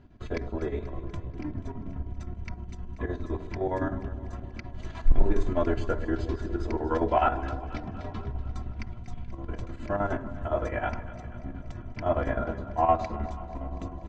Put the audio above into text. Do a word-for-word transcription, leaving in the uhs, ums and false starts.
check weight. There's the before. We'll get some other stuff here, so let's get this little robot. A little bit in front. Oh yeah. Oh yeah, that's awesome.